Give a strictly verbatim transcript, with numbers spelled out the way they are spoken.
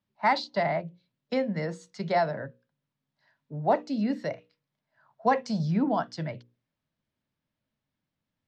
Hashtag in this together. What do you think? What do you want to make